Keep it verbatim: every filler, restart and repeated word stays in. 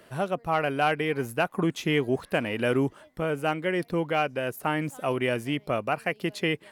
هغه په اړه لا ډېر زده کړو چې غوښتنه لرو په ځانګړې توګه د ساينس او ریاضي په برخه کې چې